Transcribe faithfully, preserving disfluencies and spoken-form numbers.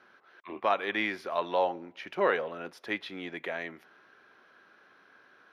Mm. But it is a long tutorial and it's teaching you the game